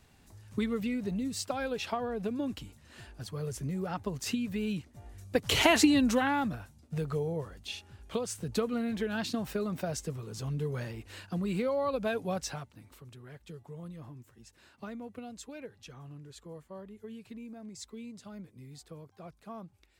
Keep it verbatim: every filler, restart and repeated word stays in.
We review the new stylish horror The Monkey, as well as the new Apple T V Beckettian drama The Gorge. Plus, the Dublin International Film Festival is underway, and we hear all about what's happening from director Grania Humphreys. I'm open on Twitter, John underscore Fardy, or you can email me screentime at newstalk dot com.